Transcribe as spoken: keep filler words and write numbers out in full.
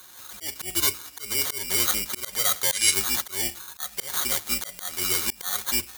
outubro, o novo Novo Laboratório registrou a décima quinta baleia de Marte